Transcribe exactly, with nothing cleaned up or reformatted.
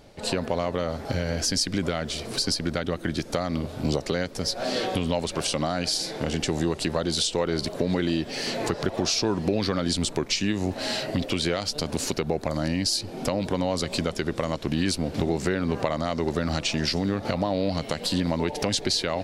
Aqui é uma palavra é, sensibilidade. Sensibilidade ao acreditar no, nos atletas, nos novos profissionais. A gente ouviu aqui várias histórias de como ele foi precursor do bom jornalismo esportivo, um entusiasta do futebol paranaense. Então, para nós aqui da T V Paranaturismo, do governo do Paraná, do governo Ratinho Júnior, é uma honra estar aqui numa noite tão especial.